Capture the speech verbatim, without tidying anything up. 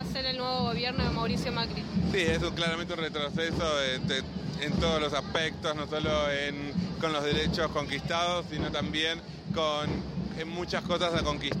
Va a ser el nuevo gobierno de Mauricio Macri. Sí, es un, claramente un retroceso de, de, en todos los aspectos, no solo en, con los derechos conquistados, sino también con en muchas cosas a conquistar.